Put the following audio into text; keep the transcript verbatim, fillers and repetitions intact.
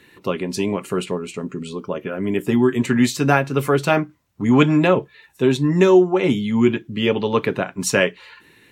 like and seeing what First Order Stormtroopers look like. I mean, if they were introduced to that to the first time, we wouldn't know. There's no way you would be able to look at that and say,